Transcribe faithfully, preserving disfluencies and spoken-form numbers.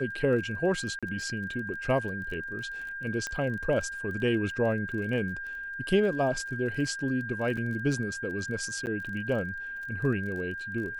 a carriage and horses to be seen to, but travelling papers, and as time pressed, for the day was drawing to an end, it came at last to their hastily dividing the business that was necessary to be done, and hurrying away to do it.